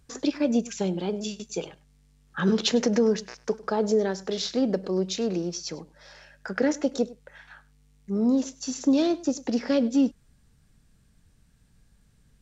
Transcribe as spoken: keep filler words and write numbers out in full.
приходить к своим родителям. А мы почему-то думаем, что только один раз пришли, да получили и все. Как раз-таки не стесняйтесь приходить.